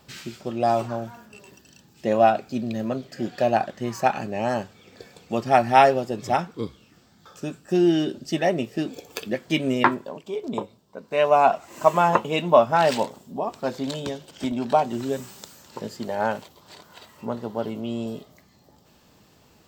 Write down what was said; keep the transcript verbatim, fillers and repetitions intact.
คือคนลาวเฮาแต่ว่ากินให้มันถือกะละเทศะนะบ่ท้าทายว่าซั่นซะคือคือสิได้นี่คืออยากกินนี่เอากินนี่แต่ว่าเขามาเห็นบ่ให้บ่บ่ก็สิมีหยังกินอยู่บ้านอยู่เฮือนจังซี่นะมันก็บ่ได้มี